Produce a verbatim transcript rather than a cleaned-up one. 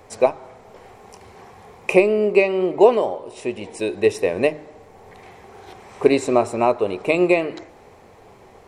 ですか？権限後の手術でしたよね。クリスマスの後に権限